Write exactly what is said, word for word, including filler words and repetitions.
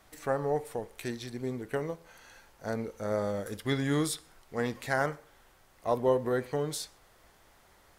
framework for K G D B in the kernel, and uh, it will use, when it can, hardware breakpoints